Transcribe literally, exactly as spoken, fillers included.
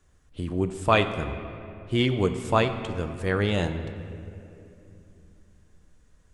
He would fight them. He would fight to the very end.